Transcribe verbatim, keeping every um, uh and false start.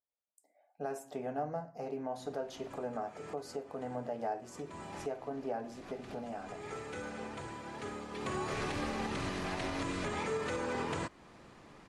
L'alstriionam è rimosso dal circolo ematico sia con emodialisi sia con dialisi peritoneale.